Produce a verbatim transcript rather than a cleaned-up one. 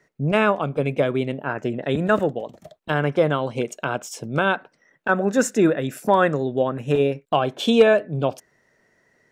Now I'm going to go in and add in another one. And again, I'll hit add to map. And we'll just do a final one here. IKEA, not